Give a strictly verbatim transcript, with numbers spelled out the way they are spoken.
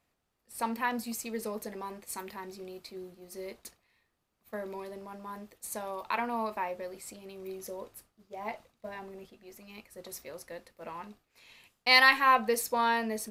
sometimes you see results in a month, sometimes you need to use it for more than one month. So I don't know if I really see any results yet, but I'm going to keep using it because it just feels good to put on. And I have this one, this